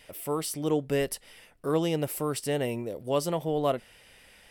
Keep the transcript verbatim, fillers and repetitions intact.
The first little bit early in the first inning, there wasn't a whole lot of